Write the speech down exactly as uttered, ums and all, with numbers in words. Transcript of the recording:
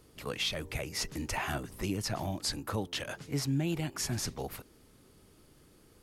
A showcase into how theatre arts and culture is made accessible for